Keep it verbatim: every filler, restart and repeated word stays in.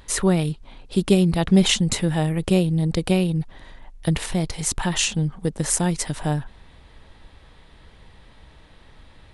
sway, he gained admission to her again and again, and fed his passion with the sight of her.